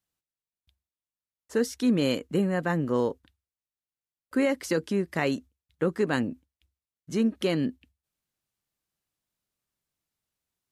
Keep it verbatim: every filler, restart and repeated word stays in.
組織名、電話番号、区役所きゅうかいろくばん、人権